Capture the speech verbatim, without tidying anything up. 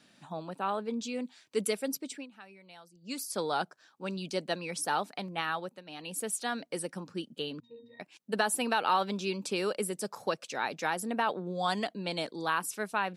home with Olive and June, the difference between how your nails used to look when you did them yourself and now with the Mani system is a complete game changer. The best thing about Olive and June too is it's a quick dry. Dries in about one minute, lasts for five